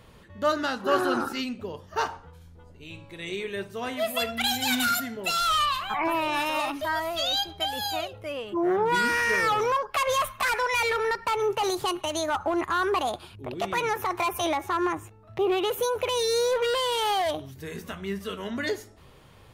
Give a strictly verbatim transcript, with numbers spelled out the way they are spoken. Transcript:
Dos más dos son cinco. ¡Ja! Increíble, soy ¡Es buenísimo. Eh, ¿sabes? Es inteligente. ¡Wow! Nunca había estado un alumno tan inteligente, digo, un hombre. Porque pues nosotras sí lo somos. Pero eres increíble. ¿Ustedes también son hombres?